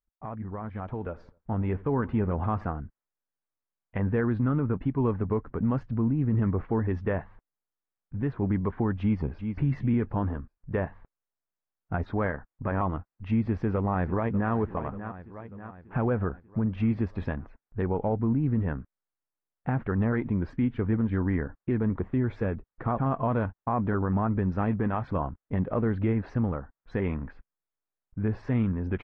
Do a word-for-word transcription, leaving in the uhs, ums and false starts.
Abu Raja told us, on the authority of Al-Hasan. And there is none of the people of the book but must believe in him before his death. This will be before Jesus, peace be upon him, death. I swear, by Allah, Jesus is alive right now with Allah. However, when Jesus descends, they will all believe in him. After narrating the speech of Ibn Jarir, Ibn Kathir said, Qa'ada, Abdur Rahman bin Zayd bin Aslam, and others gave similar sayings. This saying is the